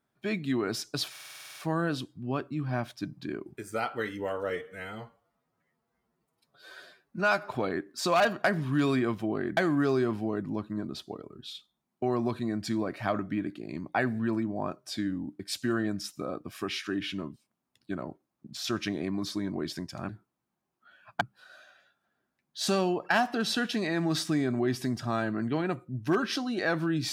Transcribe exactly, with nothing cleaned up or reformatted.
ambiguous as far as what you have to do. Is that where you are right now? Not quite. So I I really avoid I really avoid looking into spoilers or looking into like how to beat a game. I really want to experience the the frustration of, you know, searching aimlessly and wasting time. So after searching aimlessly and wasting time and going to virtually every